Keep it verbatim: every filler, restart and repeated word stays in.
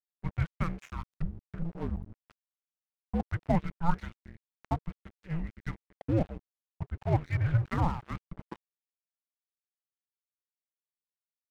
with this uncertain oil. Not because it urges me, opposite views against the wall, but because it is imperative